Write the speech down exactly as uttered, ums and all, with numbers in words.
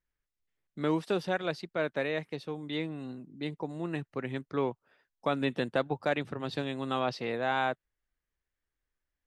Me gusta usarla así para tareas que son bien, bien comunes, por ejemplo, cuando intentas buscar información en una base de datos